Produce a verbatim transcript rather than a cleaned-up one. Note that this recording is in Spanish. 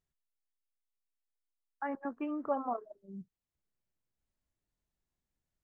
Ay, no, qué incómodo.